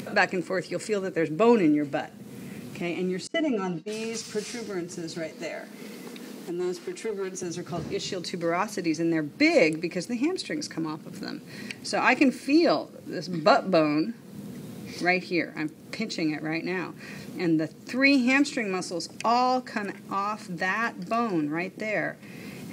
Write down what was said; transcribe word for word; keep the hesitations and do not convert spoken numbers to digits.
back and forth, you'll feel that there's bone in your butt. Okay, and you're sitting on these protuberances right there. And those protuberances are called ischial tuberosities, and they're big because the hamstrings come off of them. So I can feel this butt bone right here. I'm pinching it right now. And the three hamstring muscles all come off that bone right there.